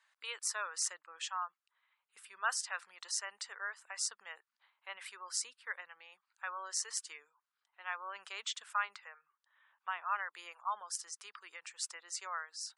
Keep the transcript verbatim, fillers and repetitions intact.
"Be it so," said Beauchamp. "If you must have me descend to earth, I submit, and if you will seek your enemy, I will assist you, and I will engage to find him, my honor being almost as deeply interested as yours."